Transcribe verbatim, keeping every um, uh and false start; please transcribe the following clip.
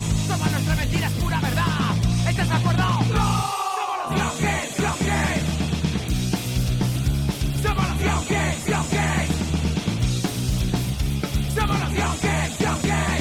Toda nuestra mentira es pura verdad. ¿Estás de acuerdo? ¡No! Somos los Gays, los Gays. Somos los Gays, los Gays. Somos los Gays, los Gays.